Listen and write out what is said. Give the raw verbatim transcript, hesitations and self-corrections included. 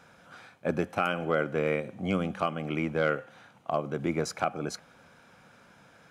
at the time where the new incoming leader of the biggest capitalist